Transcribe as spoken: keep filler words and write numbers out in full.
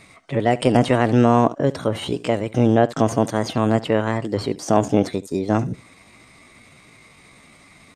Le lac est naturellement eutrophique avec une haute concentration naturelle de substances nutritives.